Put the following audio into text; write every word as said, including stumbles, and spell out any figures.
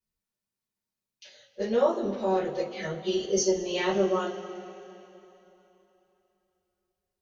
The northern part of the county is in the Adirondack